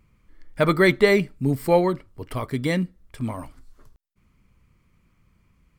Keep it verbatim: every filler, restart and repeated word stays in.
Have a great day. Move forward. We'll talk again tomorrow.